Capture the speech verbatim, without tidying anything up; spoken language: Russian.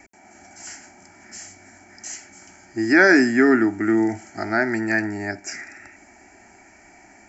я ее люблю она меня нет